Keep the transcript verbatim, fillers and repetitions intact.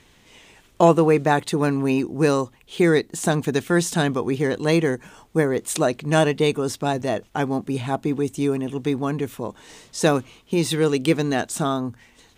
all the way back to when we will hear it sung for the first time, but we hear it later, where it's like, not a day goes by that I won't be happy with you, and it'll be wonderful. So he's really given that song